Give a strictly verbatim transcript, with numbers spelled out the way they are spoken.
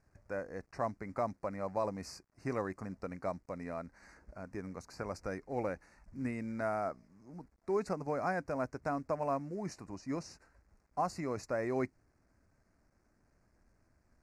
että, että Trumpin kampanja on valmis Hillary Clintonin kampanjaan, tietenkin koska sellaista ei ole, niin toisaalta voi ajatella, että tämä on tavallaan muistutus, jos asioista ei oikein